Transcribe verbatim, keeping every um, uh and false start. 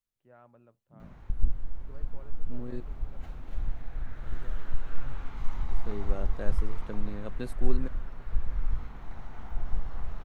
क्या मतलब था कि भाई कॉलेज में मुझे पढ़ के मतलब बढ़िया है। सही बात है, ऐसा सिस्टम नहीं है अपने स्कूल में।